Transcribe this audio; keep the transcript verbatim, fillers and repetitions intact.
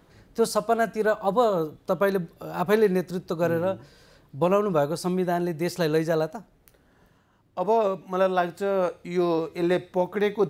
त्यो सपनातिर अब तपाईले आफैले नेतृत्व गरेर बनाउनु भएको संविधानले देशलाई लैजाला त? अब मलाई लाग्छ यो यसले पक्रेको